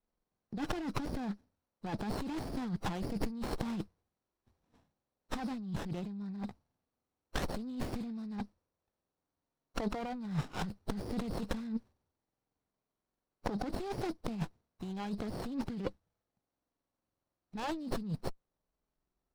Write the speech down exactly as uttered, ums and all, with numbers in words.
だからこそ私らしさを大切にしたい。肌に触れるもの、口にするもの、心がハッとする時間。心地よさって意外とシンプル。毎日に